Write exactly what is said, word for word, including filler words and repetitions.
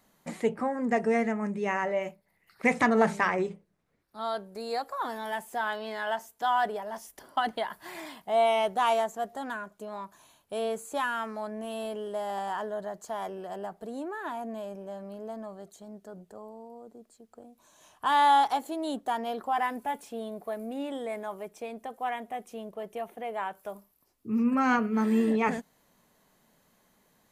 Seconda guerra mondiale. Questa non la Mm. sai. Oddio, come non la sai, Mina? La storia, la storia. Eh, dai, aspetta un attimo. Eh, siamo nel... Allora, c'è l- la prima è nel millenovecentododici. qui- Eh, è finita nel quarantacinque, millenovecentoquarantacinque, ti ho fregato. Mamma mia,